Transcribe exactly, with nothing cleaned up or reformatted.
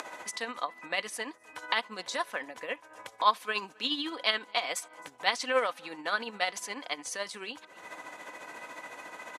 of Medicine at Muzaffarnagar, offering B U M S, Bachelor of Unani Medicine and Surgery,